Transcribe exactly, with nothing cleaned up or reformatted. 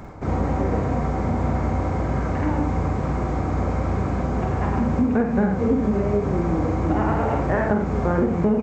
That was funny.